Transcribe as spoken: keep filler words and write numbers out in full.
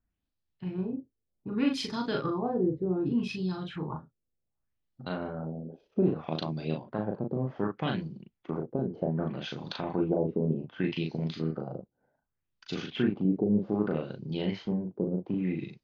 哎，有没有其他的额外的这种硬性要求啊？呃，税的话倒没有，但是他当时办就是办签证的时候，他会要求你最低工资的，就是最低工资的年薪不能低于